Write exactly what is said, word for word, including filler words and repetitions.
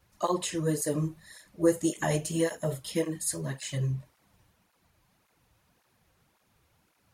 altruism with the idea of kin selection.